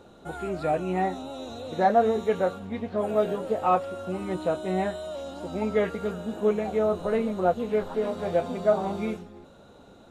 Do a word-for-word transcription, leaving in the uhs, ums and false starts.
Booking जारी हैं। Designer wear के ड्रेस भी दिखाऊंगा जो कि आप सुकून में चाहते हैं। सुकून के आर्टिकल्स भी खोलेंगे और बड़े ही मुनासिब रेट पे उनके रेप्लिका होंगी।